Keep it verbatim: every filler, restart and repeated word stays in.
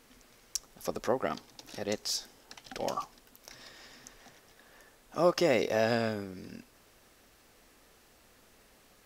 for the program. Edit door. Okay. Um,